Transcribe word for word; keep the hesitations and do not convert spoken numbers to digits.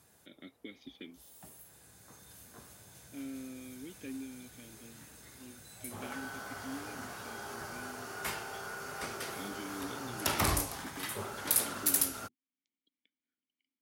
Un coup assez faible. Euh, oui, t'as une... Enfin, dans, dans, dans une variante particulière,